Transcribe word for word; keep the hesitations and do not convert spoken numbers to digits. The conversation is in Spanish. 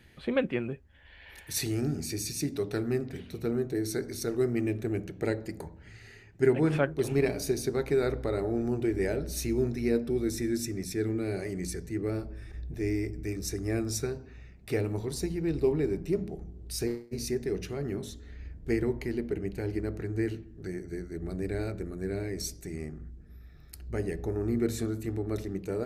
¿Sí me entiende? Sí, sí, sí, sí, totalmente, totalmente. Es, es algo eminentemente práctico. Pero bueno, pues Exacto. mira, se, se va a quedar para un mundo ideal si un día tú decides iniciar una iniciativa de, de enseñanza que a lo mejor se lleve el doble de tiempo, seis, siete, ocho años, pero que le permita a alguien aprender de, de, de manera, de manera, este, vaya, con una inversión de tiempo más limitada